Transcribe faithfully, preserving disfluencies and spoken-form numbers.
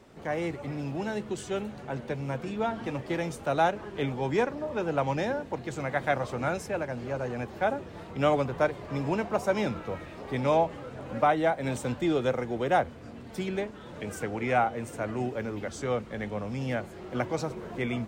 caer en ninguna discusión alternativa que nos quiera instalar el gobierno desde la moneda, porque es una caja de resonancia a la candidata Janet Jara, y no vamos a contestar ningún emplazamiento que no vaya en el sentido de recuperar Chile en seguridad, en salud, en educación, en economía, en las cosas que le